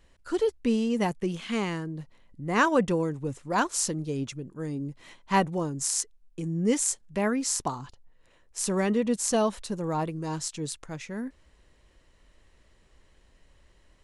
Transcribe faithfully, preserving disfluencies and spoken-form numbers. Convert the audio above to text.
Could it be that the hand, now adorned with Ralph's engagement ring, had once, in this very spot, surrendered itself to the riding master's pressure?